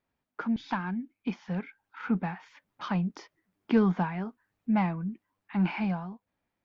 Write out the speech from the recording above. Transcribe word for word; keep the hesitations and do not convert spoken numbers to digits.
Cwmllan, uthr, rhywbeth, paent, gulddail, mewn, angheuol.